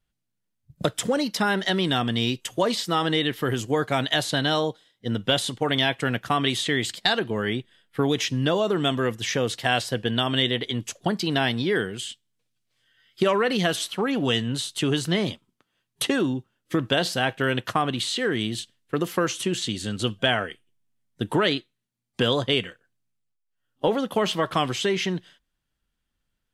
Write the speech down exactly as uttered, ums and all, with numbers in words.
A twenty-time Emmy nominee, twice nominated for his work on S N L in the Best Supporting Actor in a Comedy Series category, for which no other member of the show's cast had been nominated in twenty-nine years, he already has three wins to his name. Two for Best Actor in a Comedy Series for the first two seasons of Barry. The great Bill Hader. Over the course of our conversation,